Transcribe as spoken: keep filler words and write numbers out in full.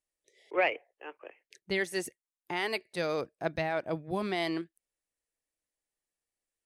Right. Okay. There's this anecdote about a woman